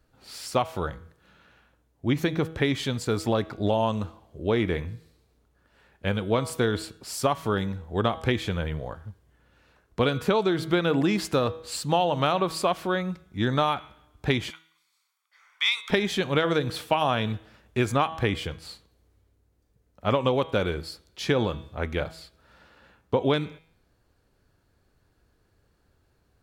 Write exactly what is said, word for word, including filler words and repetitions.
suffering. We think of patience as like long waiting, and once there's suffering, we're not patient anymore. But until there's been at least a small amount of suffering, you're not patient. Being patient when everything's fine is not patience. I don't know what that is. Chilling, I guess. But when